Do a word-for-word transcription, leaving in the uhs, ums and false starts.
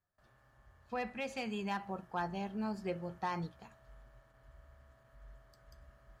Fue precedida por "Cuadernos de Botánica".